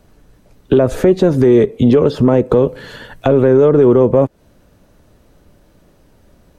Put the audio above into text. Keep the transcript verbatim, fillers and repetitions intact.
Las fechas de George Michael alrededor de Europa